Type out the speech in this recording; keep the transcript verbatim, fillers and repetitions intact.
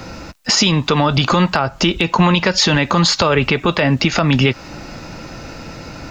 Sintomo di contatti e comunicazione con storiche e potenti famiglie.